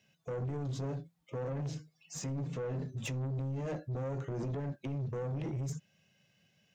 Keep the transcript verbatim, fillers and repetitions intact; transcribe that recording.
Producer Laurence Ziegfeld Junior Berg resided in Beverly Hills.